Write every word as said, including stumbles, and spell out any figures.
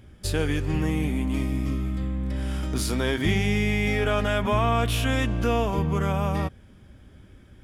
Віднині зневіра не бачить добра.